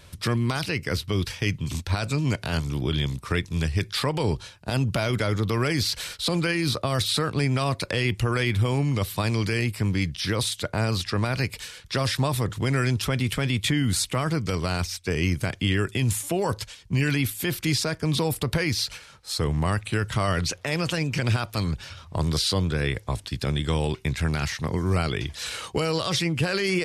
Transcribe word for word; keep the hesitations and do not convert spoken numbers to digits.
Dramatic as both Hayden Paddon and William Creighton hit trouble and bowed out of the race. Sundays are certainly not a parade home. The final day can be just as dramatic. Josh Moffat, winner in twenty twenty-two, started the last day that year in fourth, nearly fifty seconds off the pace. So mark your cards. Anything can happen on the Sunday of the Donegal International Rally. Well, Oisin Kelly